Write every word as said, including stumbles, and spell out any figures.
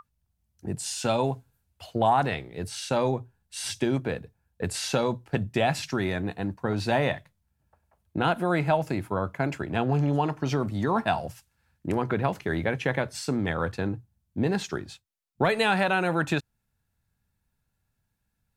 It's so plodding. It's so stupid. It's so pedestrian and prosaic. Not very healthy for our country. Now, when you want to preserve your health and you want good health care, you got to check out Samaritan Ministries. Right now, head on over to